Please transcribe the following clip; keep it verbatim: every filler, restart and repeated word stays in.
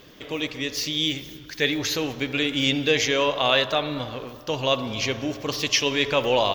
Několik věcí, které už jsou v Bibli i jinde, že jo, a je tam to hlavní, že Bůh prostě člověka volá.